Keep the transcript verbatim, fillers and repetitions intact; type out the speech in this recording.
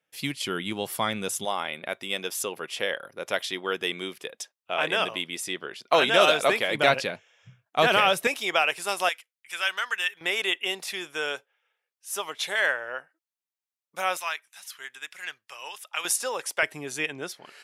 future, you will find this line at the end of Silver Chair. That's actually where they moved it uh, I know. in the B B C version. Oh, I you know, know that? Okay, gotcha. Okay. No, no, I was thinking about it because I was like, because I remembered it made it into the Silver Chair, but I was like, that's weird. Did they put it in both? I was still expecting to see it in this one.